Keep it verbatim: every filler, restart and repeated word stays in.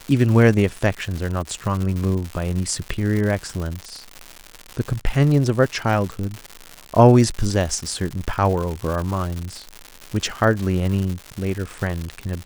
even where the affections are not strongly moved by any superior excellence. The companions of our childhood always possess a certain power over our minds, which hardly any later friend can